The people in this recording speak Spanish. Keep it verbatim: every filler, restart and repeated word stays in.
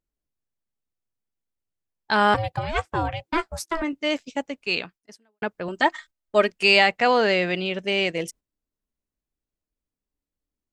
Ah, mi comida favorita, justamente, fíjate que es una buena pregunta, porque acabo de venir de, del